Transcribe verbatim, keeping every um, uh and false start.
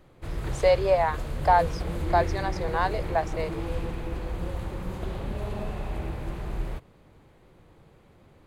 Serie A, Calcio, Calcio Nazionale, la serie.